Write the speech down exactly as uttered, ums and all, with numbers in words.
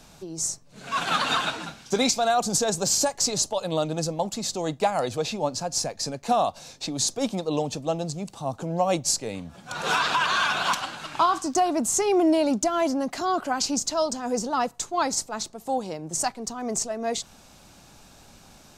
Please. Denise Van Outen says the sexiest spot in London is a multi-storey garage where she once had sex in a car. She was speaking at the launch of London's new Park and Ride scheme. After David Seaman nearly died in a car crash, he's told how his life twice flashed before him, the second time in slow motion.